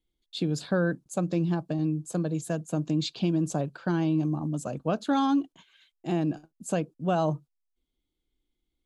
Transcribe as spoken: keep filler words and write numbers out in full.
she was hurt. Something happened. Somebody said something. She came inside crying and mom was like, what's wrong? And it's like, well,